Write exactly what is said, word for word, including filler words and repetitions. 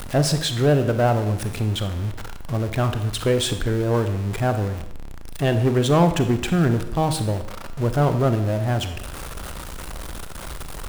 Essex dreaded a battle with the king's army on account of its great superiority in cavalry, and he resolved to return, if possible, without running that hazard.